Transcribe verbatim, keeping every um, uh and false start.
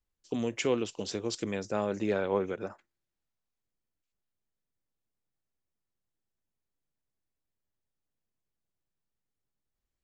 mucho los consejos que me has dado el día de hoy, ¿verdad?